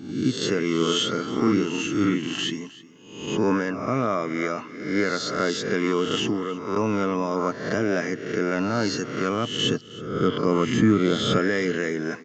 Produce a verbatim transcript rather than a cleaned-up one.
Itselijoissa kuljetusyrityksiin. Suomen alaavia vierastaistelijoita suurempi ongelma ovat tällä hetkellä naiset ja lapset, jotka ovat Syyriassa leireillä.